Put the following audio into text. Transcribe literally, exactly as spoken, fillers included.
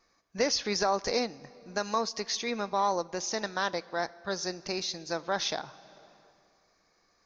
This result in the most extreme of all of the cinematic representations of Russia.